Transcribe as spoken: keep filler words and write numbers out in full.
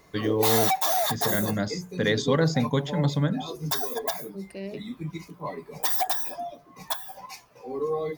yo, que serán unas tres horas en coche, más o menos. Ok.